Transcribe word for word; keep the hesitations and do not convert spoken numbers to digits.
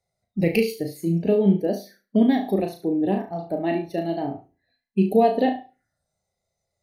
D'aquestes cinc preguntes, una correspondrà al temari general i quatre